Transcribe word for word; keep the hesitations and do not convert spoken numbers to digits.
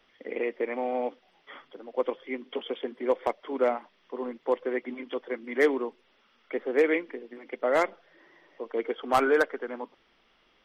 eh, tenemos tenemos cuatrocientas sesenta y dos facturas por un importe de quinientos tres mil euros que se deben, que se tienen que pagar, porque hay que sumarle las que tenemos